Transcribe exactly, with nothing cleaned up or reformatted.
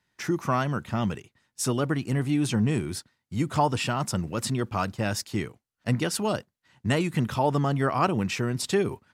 True crime or comedy, celebrity interviews or news, you call the shots on what's in your podcast queue. And guess what? Now you can call them on your auto insurance too